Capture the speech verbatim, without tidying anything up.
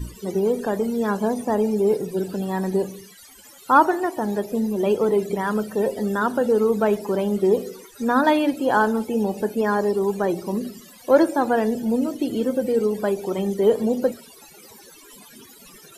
அது கடுமையாக சரிந்து விற்பனையானது. ஆபரண தங்கத்தின் விலை ஒரு கிராமுக்கு நாற்பது ரூபாய் குறைந்து நாலாயிரத்தி அறுநூற்றி முப்பத்தி ஆறு ரூபாய்க்கும், ஒரு சவரன் முன்னூற்றி இருபது ரூபாய் குறைந்து முப்பத்தி